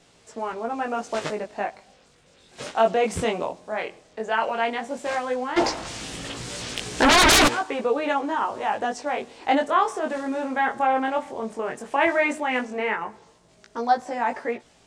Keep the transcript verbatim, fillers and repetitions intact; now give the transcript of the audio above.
It's one. What am I most likely to pick? A big single, right. Is that what I necessarily want? It might not be, but we don't know. Yeah, that's right. And it's also to remove environmental influence. If I raise lambs now, and let's say I create